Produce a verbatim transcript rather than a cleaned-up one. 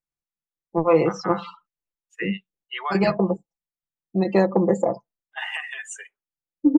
Por eso. Sí, igual Me yo. quedo con bes me quedo con besar. Sí.